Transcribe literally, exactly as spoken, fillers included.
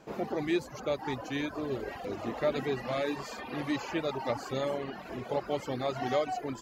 O compromisso que o Estado tem tido de cada vez mais investir na educação e proporcionar as melhores condições